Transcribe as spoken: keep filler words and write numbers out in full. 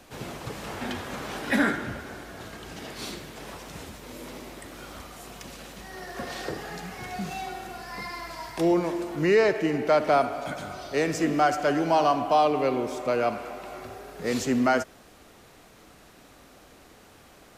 Kun mietin tätä ensimmäistä Jumalan palvelusta ja ensimmäistä